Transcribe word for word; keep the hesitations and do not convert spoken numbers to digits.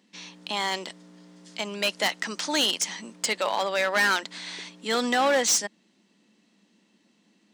and and make that complete to go all the way around. You'll notice